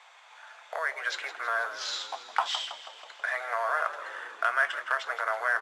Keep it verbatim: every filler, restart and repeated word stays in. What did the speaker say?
Or you can just keep them as just hanging all around. I'm actually personally going to wear